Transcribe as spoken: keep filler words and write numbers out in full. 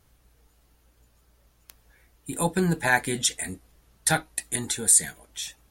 He opened the package and tucked into a sandwich.